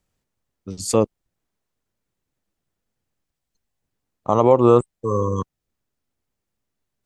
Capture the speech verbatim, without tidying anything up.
بالظبط. انا برضو يا اسطى